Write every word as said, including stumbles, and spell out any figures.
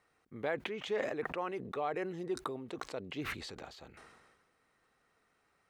battery چھِ electronic گاڑٮ۪ن ہٕنٛدِ قۭمتُک ژتجی فیصد آسان